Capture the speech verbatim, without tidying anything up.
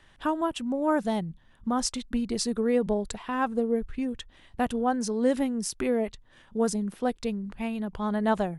How much more, then, must it be disagreeable to have the repute that one's living spirit was inflicting pain upon another,